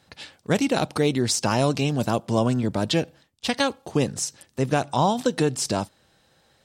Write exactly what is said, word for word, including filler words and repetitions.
Ready to upgrade your style game without blowing your budget? Check out Quince. They've got all the good stuff